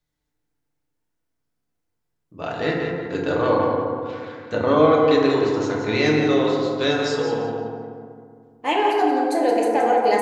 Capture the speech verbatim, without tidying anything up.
Vale, de terror. Terror, ¿qué te gusta? ¿Sangriento, suspenso? A mí me gusta mucho lo que es terror clásico.